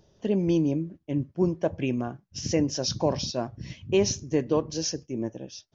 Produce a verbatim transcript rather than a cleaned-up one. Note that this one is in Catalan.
El diàmetre mínim en punta prima sense escorça és de dotze centímetres.